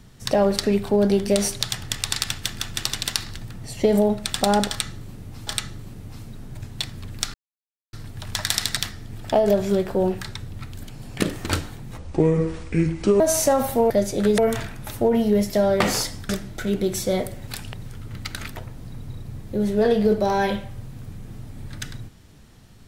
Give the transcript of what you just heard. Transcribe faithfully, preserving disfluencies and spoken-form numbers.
That was pretty cool. They just swivel, bob. Oh, that was really cool. But it does sell for, because it is for forty U S dollars. It's a pretty big set. It was really good buy.